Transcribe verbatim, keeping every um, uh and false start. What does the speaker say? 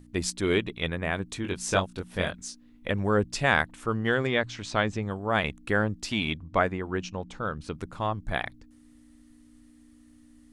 They stood in an attitude of self-defense and were attacked for merely exercising a right guaranteed by the original terms of the compact.